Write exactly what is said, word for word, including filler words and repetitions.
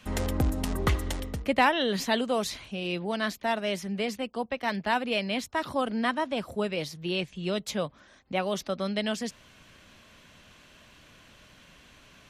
¿Qué tal? Saludos y buenas tardes desde COPE Cantabria en esta jornada de jueves dieciocho de agosto, donde nos